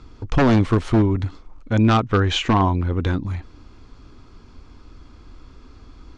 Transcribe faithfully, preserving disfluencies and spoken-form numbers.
were pulling for food, and not very strong, evidently.